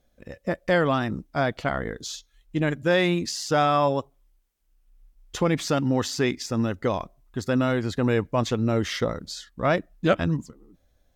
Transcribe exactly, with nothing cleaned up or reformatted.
airline uh, carriers, you know, they sell twenty percent more seats than they've got because they know there's going to be a bunch of no-shows, right? Yep. And